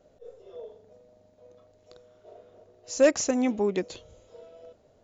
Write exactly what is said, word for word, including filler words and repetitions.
секса не будет